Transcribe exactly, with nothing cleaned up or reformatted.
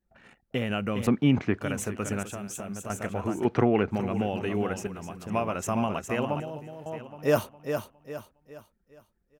en av dem som inte lyckades sätta sina chanser med tanke på hur otroligt många mål det gjordes i den matchen. Vad var det? Sammanlagt elva mål? Ja, ja, ja, ja.